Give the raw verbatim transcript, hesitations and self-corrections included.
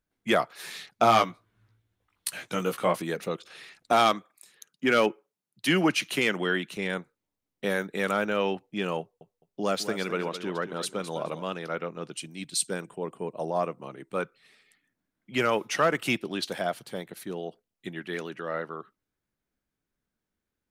Yeah. Um, not enough coffee yet, folks. Um, you know, do what you can where you can. And and I know, you know, last thing anybody wants to do right now is spend a lot of money. And I don't know that you need to spend, quote unquote, a lot of money. But, you know, try to keep at least a half a tank of fuel in your daily driver.